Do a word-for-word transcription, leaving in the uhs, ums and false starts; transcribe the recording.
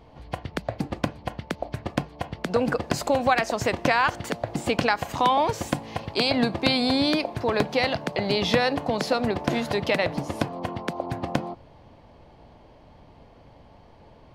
Donc, ce qu'on voit là sur cette carte, c'est que la France est le pays pour lequel les jeunes consomment le plus de cannabis.